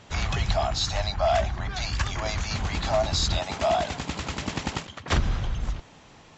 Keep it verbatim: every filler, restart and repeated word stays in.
Recon standing by. Repeat, U A V recon is standing by.